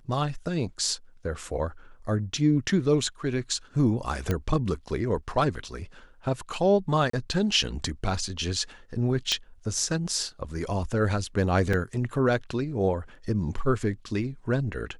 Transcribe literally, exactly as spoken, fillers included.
My thanks, therefore, are due to those critics who, either publicly or privately, have called my attention to passages in which the sense of the author has been either incorrectly or imperfectly rendered.